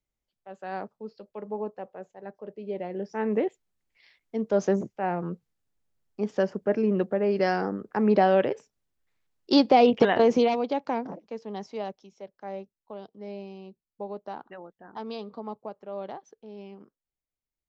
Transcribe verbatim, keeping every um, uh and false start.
pasa justo por Bogotá, pasa la cordillera de los Andes, entonces está está súper lindo para ir a, a miradores. Y de ahí te Claro, puedes ir a Boyacá, que es una ciudad aquí cerca de, Co- de Bogotá, de Bogotá. también como a cuatro horas. eh,